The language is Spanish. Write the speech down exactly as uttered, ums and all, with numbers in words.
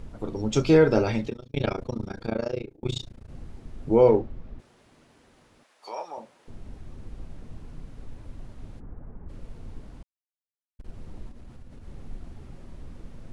Me acuerdo mucho que de verdad la gente nos miraba con una cara de, uy, wow, ¿cómo?